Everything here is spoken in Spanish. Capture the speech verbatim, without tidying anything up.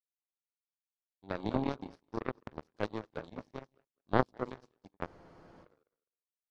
La línea discurre por las calles Galicia, Móstoles y Pasto.